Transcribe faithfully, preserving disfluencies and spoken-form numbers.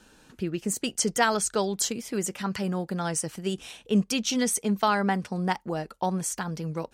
We can speak to Dallas Goldtooth, who is a campaign organiser for the Indigenous Environmental Network on the Standing Rock